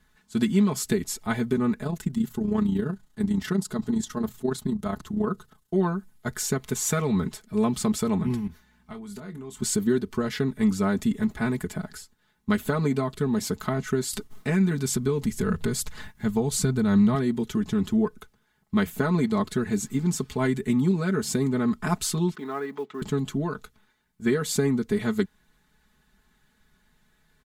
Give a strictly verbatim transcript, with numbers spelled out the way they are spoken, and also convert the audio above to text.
So the email states, I have been on L T D for one year and the insurance company is trying to force me back to work or accept a settlement, a lump sum settlement. Mm. I was diagnosed with severe depression, anxiety, and panic attacks. My family doctor, my psychiatrist, and their disability therapist have all said that I'm not able to return to work. My family doctor has even supplied a new letter saying that I'm absolutely not able to return to work. They are saying that they have a